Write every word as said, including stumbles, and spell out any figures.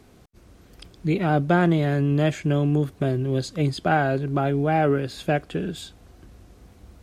The Albanian national movement was inspired by various factors.